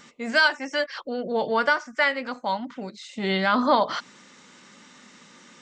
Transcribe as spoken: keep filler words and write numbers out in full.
你知道，其实我我我当时在那个黄浦区，然后